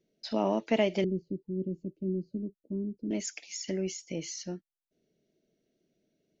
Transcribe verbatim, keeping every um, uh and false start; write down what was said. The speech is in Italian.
Sua opera e delle sue cure sappiamo solo quanto ne scrisse lui stesso.